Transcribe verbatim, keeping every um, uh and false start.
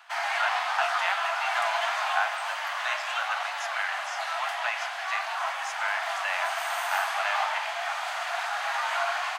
But I definitely know that the place where the big spirits, one place in particular, the spirit is there, and whatever